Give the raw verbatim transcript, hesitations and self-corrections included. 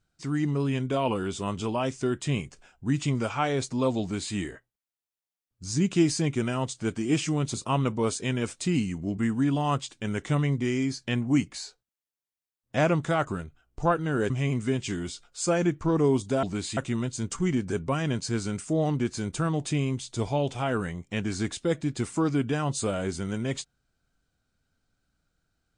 three million dollars on July thirteenth, reaching the highest level this year. Z K Sync announced that the Issuance's Omnibus N F T will be relaunched in the coming days and weeks. Adam Cochran, partner at Hain Ventures, cited Proto's documents and tweeted that Binance has informed its internal teams to halt hiring and is expected to further downsize in the next